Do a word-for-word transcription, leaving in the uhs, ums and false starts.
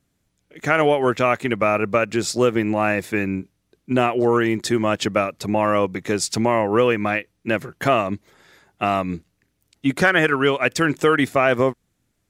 kind of what we're talking about, about just living life and not worrying too much about tomorrow, because tomorrow really might never come. Um, you kind of hit a real – I turned thirty-five over